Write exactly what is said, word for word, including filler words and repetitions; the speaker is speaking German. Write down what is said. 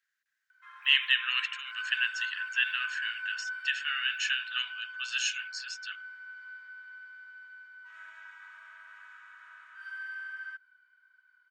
Neben dem Leuchtturm befindet sich ein Sender für das Differential Global Positioning System.